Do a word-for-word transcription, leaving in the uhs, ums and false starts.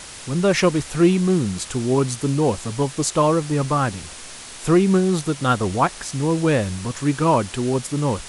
when there shall be three moons towards the north above the star of the abiding, three moons that neither wax nor wane, but regard towards the north,